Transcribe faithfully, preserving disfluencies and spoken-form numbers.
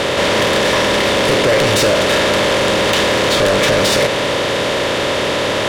It brightens up. That's what I'm trying to say.